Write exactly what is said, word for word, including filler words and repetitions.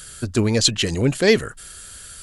doing us a genuine favor.